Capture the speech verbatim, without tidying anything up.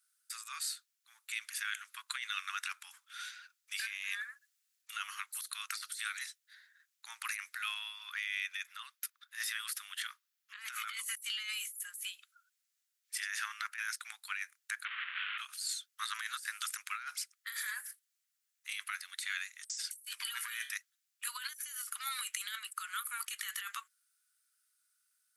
esos dos, como que empecé a verlo un poco y no, no me atrapó. Dije, uh-huh. a lo mejor busco otras opciones, como por ejemplo eh, Death Note, ese sí me gustó mucho. Ah, sí, ese sí lo he visto, sí. Sí, son apenas como cuarenta capítulos, más o menos, en dos temporadas. Ajá. Y me pareció muy chévere, es sí, un poco lo diferente. Bueno, lo bueno es que eso es como muy dinámico, ¿no? Como que te atrapa